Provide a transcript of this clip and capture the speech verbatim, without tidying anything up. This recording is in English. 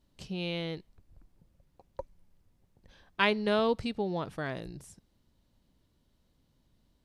can't. I know people want friends.